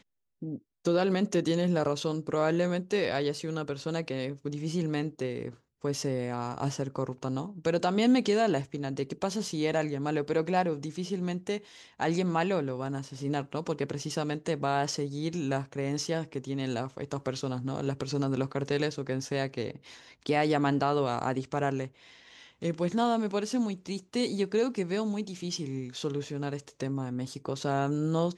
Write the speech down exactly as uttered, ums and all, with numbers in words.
Mm, Totalmente tienes la razón. Probablemente haya sido una persona que difícilmente fuese a, a ser corrupta, ¿no? Pero también me queda la espina de qué pasa si era alguien malo. Pero claro, difícilmente alguien malo lo van a asesinar, ¿no? Porque precisamente va a seguir las creencias que tienen las- estas personas, ¿no? Las personas de los carteles o quien sea que, que haya mandado a, a dispararle. Eh, pues nada, me parece muy triste y yo creo que veo muy difícil solucionar este tema en México. O sea, no,